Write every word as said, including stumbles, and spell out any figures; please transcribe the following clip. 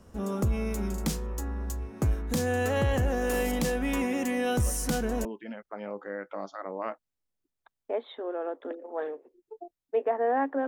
¿Tienes planeado que te vas a graduar? Qué chulo lo tuyo. Bueno, mi carrera creo